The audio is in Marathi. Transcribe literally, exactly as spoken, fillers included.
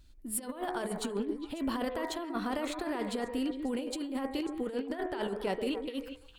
जवळ अर्जुन हे भारताच्या महाराष्ट्र राज्यातील पुणे जिल्ह्यातील पुरंदर तालुक्यातील एक